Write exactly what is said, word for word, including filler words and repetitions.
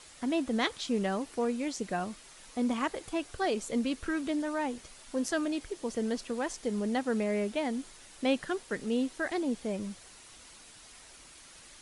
I made the match, you know, four years ago, and to have it take place and be proved in the right, when so many people said Mister Weston would never marry again, may comfort me for anything."